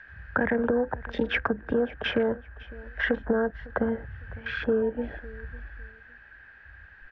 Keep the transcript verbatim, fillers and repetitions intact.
Королек, птичка певчая, шестнадцатая серия.